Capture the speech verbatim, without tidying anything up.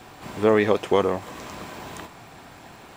very hot water.